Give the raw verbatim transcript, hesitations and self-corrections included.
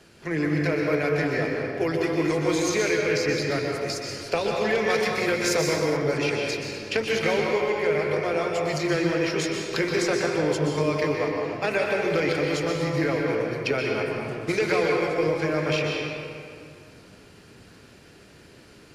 ლიმინიტარი მონაწილეა პოლიტიკური ოპოზიცია რეპრესიებს განიცდის. Დაუყოლია მათი პირადი საბრძოლო ანგარიშებიც. ჩემთვის გაურკვევლია, რატომ არ აქვს ბიძინა ივანიშვილს დღემდე საქართველოს მოქალაქეობა, ან რატომ უნდა იხადოს მან დიდი რაოდენობით ჯარიმა. მინდა გავაკეთო ყველაფერი ამაში.